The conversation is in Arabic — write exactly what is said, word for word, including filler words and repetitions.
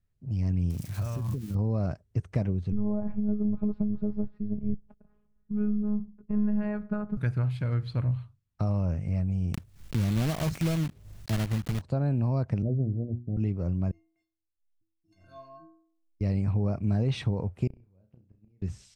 يعني حسيت اه اللي هو اتكروت، اللي هو احنا لازم نخلص المسلسل في سيزون تمانية. بالظبط، النهاية بتاعته كانت وحشة أوي بصراحة. اه يعني يعني انا اصلا انا كنت مقتنع ان هو كان لازم جون سنو اللي يبقى الملك. اه. يعني هو معلش، هو اوكي بس